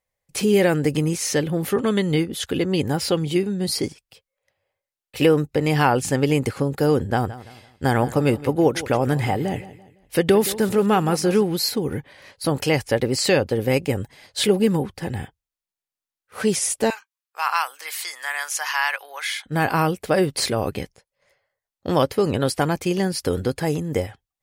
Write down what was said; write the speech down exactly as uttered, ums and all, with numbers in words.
Terande gnissel hon från och med nu skulle minnas som ljuv musik. Klumpen i halsen ville inte sjunka undan när hon kom ut på gårdsplanen heller. För doften från mammas rosor som klättrade vid söderväggen slog emot henne. Skista var aldrig finare än så här års när allt var utslaget. Hon var tvungen att stanna till en stund och ta in det.